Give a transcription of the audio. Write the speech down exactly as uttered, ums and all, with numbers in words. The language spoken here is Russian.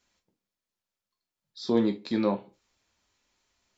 соник кино